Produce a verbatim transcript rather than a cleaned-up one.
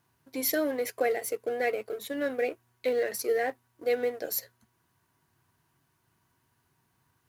bautizó una escuela secundaria con su nombre en la ciudad de Mendoza.